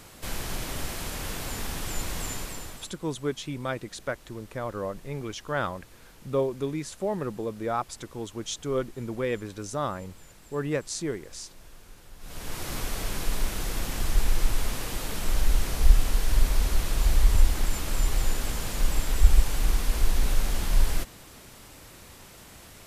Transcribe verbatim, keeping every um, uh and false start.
Obstacles which he might expect to encounter on English ground, though the least formidable of the obstacles which stood in the way of his design, were yet serious.